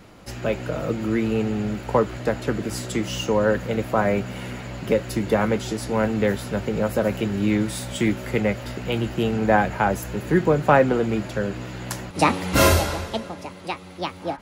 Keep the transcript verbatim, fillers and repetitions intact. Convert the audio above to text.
like a green cord protector because it's too short, and if I get to damage this one, there's nothing else that I can use to connect anything that has the three point five millimeter jack. Jack, jack, jack, jack, yeah, yeah.